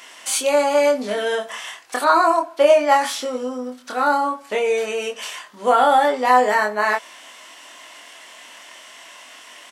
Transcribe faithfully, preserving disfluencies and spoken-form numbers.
Sienne, trempez la soupe, trempez, voilà la main.